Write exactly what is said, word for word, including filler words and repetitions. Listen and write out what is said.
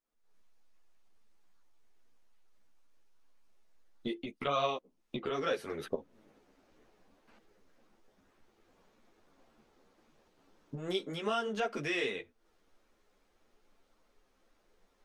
い、いくら、いくらぐらいするんですか？に、にまん弱で、